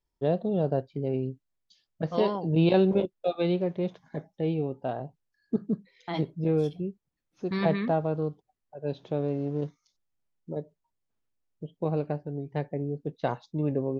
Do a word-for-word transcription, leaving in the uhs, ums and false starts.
है तो ज्यादा अच्छी लगेगी। वैसे ओ। रियल में स्ट्रॉबेरी का टेस्ट खट्टा ही होता है। जो अच्छा। होती है हम्म हम्म। खट्टापन होता है स्ट्रॉबेरी में। बट उसको हल्का सा मीठा करिए, उसको चाशनी में डुबो